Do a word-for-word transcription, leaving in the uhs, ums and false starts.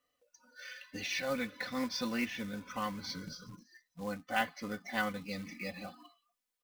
They shouted consolation and promises, and went back to the town again to get help.